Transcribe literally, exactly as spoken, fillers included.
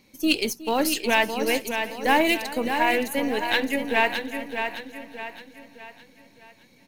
is postgraduate, direct comparison with undergraduate.